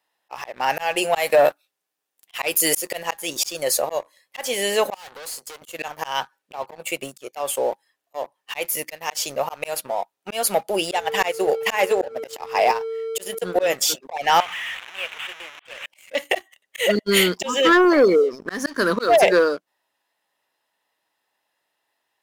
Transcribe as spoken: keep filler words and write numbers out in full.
小孩嘛，那另外一个孩子是跟他自己姓的时候，他其实是花很多时间去让他老公去理解到说，哦，孩子跟他姓的话没有什么没有什么不一样啊，他还是我他还是我们的小孩啊，就是这不会很奇怪，然后你也不是对不对？嗯，就是对，男生可能会有这个。